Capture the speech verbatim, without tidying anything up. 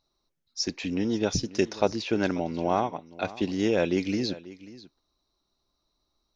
C'est une université traditionnellement noire affiliée à l'Église.